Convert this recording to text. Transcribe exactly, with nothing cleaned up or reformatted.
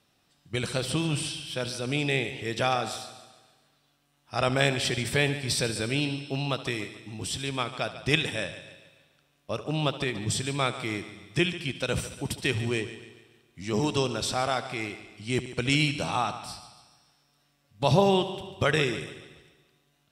बिलखसूस सरज़मीन हिजाज हरमैन शरीफैन की सरज़मीन उम्मत मुस्लिमा का दिल है और उम्मत मुस्लिमा के दिल की तरफ उठते हुए यहूद व नसारा के ये पलीद हाथ बहुत बड़े